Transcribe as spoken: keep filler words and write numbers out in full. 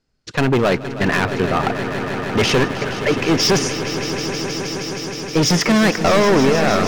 It's gonna be like an afterthought. They should like it's just it's just kinda like, oh yeah,